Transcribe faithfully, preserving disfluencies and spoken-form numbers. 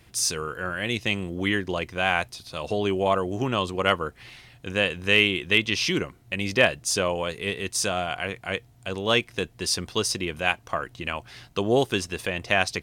or, or anything weird like that, so holy water, who knows, whatever, that they they just shoot him and he's dead. So it, it's uh, I, I I like that the simplicity of that part. You know, the wolf is the fantastic